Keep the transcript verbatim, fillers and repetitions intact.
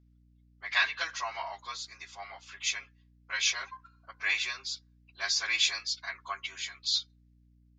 Mechanical trauma occurs in the form of friction, pressure, abrasions, lacerations, and contusions.